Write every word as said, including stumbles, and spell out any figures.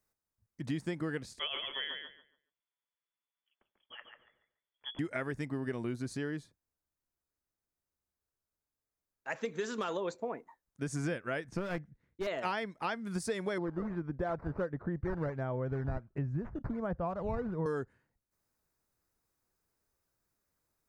Do you think we're gonna? St- Do you ever think we were gonna lose this series? I think this is my lowest point. This is it, right? So like, yeah, I'm I'm the same way. Where these are the doubts are starting to creep in right now. Whether or not is this the team I thought it was, or